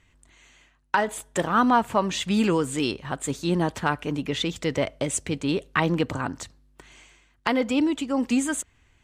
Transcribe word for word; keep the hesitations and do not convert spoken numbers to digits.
Als Drama vom Schwielowsee hat sich jener Tag in die Geschichte der S P D eingebrannt. Eine Demütigung dieses